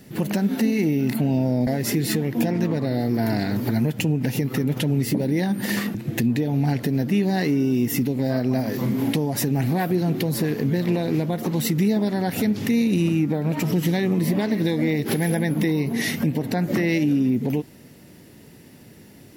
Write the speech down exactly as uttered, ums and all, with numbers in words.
Importante, como va a decir el señor alcalde, para la, para nuestro, la gente de nuestra municipalidad, tendríamos más alternativas y si toca la, todo va a ser más rápido, entonces ver la, la parte positiva para la gente y para nuestros funcionarios municipales creo que es tremendamente importante y por lo